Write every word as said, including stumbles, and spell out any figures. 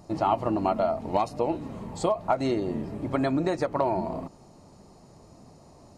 Offer అన్నమాట వాస్తవం. So అది ఇప్పుడు నేను ముందే చెప్పడం